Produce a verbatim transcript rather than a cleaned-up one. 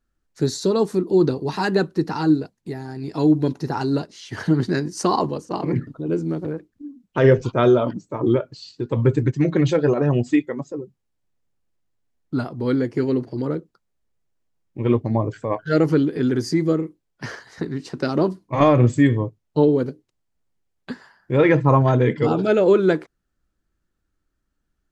في الصالة وفي الأوضة، وحاجة بتتعلق يعني أو ما بتتعلقش. مش يعني صعبة صعبة، أنا لازم أفهم. حاجة بتتعلق ما بتتعلقش. طب بت... بت... ممكن أشغل عليها موسيقى مثلا؟ لا، بقول لك إيه، غلب حمارك. غلب حمار الصراحة. تعرف ال... الريسيفر؟ مش هتعرف. اه، الريسيفر. هو ده. يا راجل حرام عليك والله. عمال أقول لك